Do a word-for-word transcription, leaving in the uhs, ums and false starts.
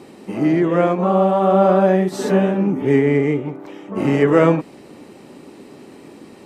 Here am I, send me, here am